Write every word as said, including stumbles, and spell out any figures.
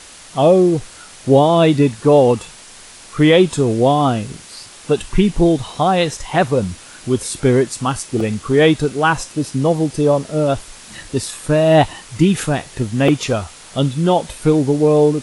Oh, why did God, Creator wise, that peopled highest heaven with spirits masculine, create at last this novelty on earth, this fair defect of nature, and not fill the world